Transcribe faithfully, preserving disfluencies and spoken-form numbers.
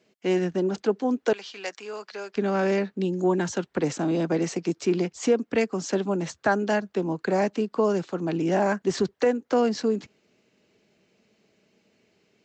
Eh, desde nuestro punto legislativo creo que no va a haber ninguna sorpresa. A mí me parece que Chile siempre conserva un estándar democrático, de formalidad, de sustento en su